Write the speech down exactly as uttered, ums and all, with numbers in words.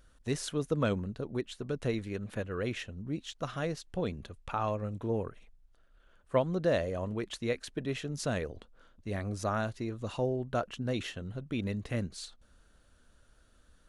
This was the moment at which the Batavian Federation reached the highest point of power and glory. From the day on which the expedition sailed, the anxiety of the whole Dutch nation had been intense.